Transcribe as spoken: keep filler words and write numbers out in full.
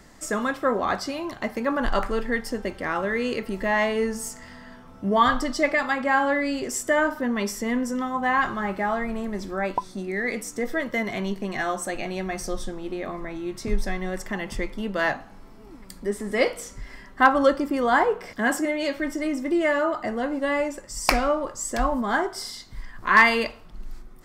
So much for watching. I think I'm gonna upload her to the gallery. If you guys want to check out my gallery stuff and my Sims and all that, my gallery name is right here. It's different than anything else, like any of my social media or my YouTube, so I know it's kind of tricky, but this is it. Have a look if you like. And that's gonna be it for today's video. I love you guys so, so much. I